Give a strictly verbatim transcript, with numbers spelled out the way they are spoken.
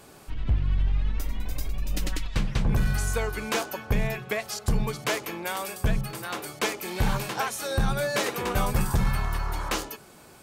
Serving up a bad batch, too much bacon on it, bacon on it, bacon on it. Assalamu alaikum on it.